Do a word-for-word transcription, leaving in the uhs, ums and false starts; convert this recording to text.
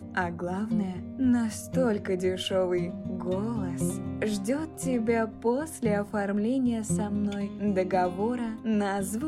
А главное, настолько дешевый голос ждет тебя после оформления со мной договора на звук.